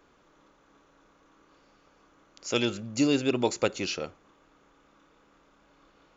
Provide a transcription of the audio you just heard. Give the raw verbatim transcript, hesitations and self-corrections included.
салют сделай sberbox потише